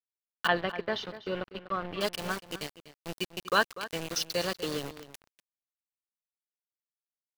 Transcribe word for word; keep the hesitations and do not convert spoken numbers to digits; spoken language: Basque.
Aldaketa soziologiko handiak eman ziren, zientifikoak eta industrialak gehien.